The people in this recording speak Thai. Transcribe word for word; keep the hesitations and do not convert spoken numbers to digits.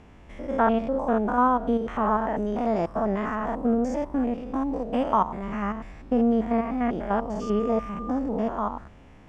คือตอนนี้ทุกคนก็มีภาวะแบบนี้หลายคนนะคะคุณไม่ใช่คนเดียวที่ต้องถูกให้ออกนะคะยังมีพนักงานอีกร้อยกว่าชีวิตเลยค่ะต้องถูกให้ออก